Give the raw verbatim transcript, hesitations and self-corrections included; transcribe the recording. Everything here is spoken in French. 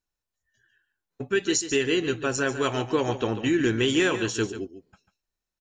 On peut espérer ne pas avoir encore entendu le meilleur de ce groupe.